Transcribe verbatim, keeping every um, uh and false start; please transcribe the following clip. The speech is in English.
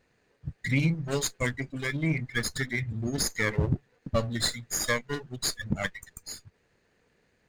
Green was particularly interested in Lewis Carroll, publishing several books and articles.